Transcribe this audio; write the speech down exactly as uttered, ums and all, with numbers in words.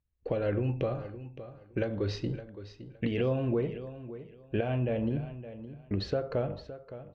Kuala Lumpur, Lagos, Lilongwe, London, Lusaka,